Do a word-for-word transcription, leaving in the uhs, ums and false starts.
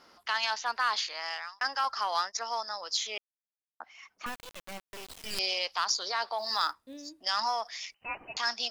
刚要上大学，然后刚高考完之后呢，我去餐厅里面去打暑假工嘛，嗯，然后餐厅